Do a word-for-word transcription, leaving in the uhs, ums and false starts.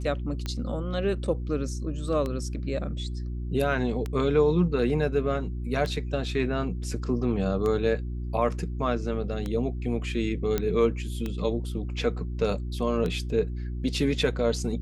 yapmak için. Onları toplarız, ucuza alırız gibi gelmişti. Yani öyle olur da yine de ben gerçekten şeyden sıkıldım ya. Böyle artık malzemeden yamuk yumuk şeyi böyle ölçüsüz, abuk subuk çakıp da sonra işte bir çivi çakarsın,